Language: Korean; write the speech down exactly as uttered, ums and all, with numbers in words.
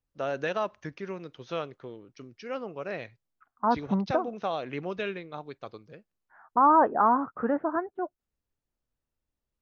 나, 내가 듣기로는 도서관 그 좀 줄여놓은 거래. 아, 지금 확장 진짜? 공사 리모델링 하고 있다던데. 아, 아, 그래서 한쪽